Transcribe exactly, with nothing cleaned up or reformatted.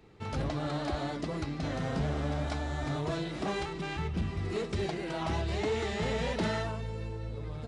وما كنا والحب كتر علينا.